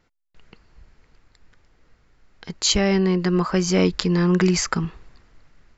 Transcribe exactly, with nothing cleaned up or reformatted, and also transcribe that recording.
отчаянные домохозяйки на английском